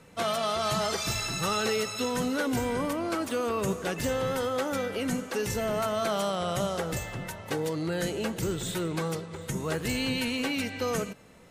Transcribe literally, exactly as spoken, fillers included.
हाणे तू न मुझो कजा इंतजार कोन इंदुस मां वरी तो